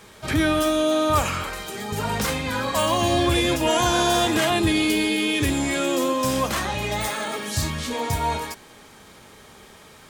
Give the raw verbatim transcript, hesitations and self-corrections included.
Pure, only one I need in you. I am secure.